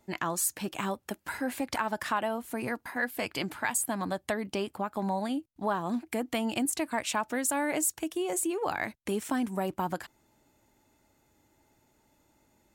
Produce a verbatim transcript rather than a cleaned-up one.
else pick out the perfect avocado for your perfect impress them on the third date guacamole? Well, good thing Instacart shoppers are as picky as you are. They find ripe avocado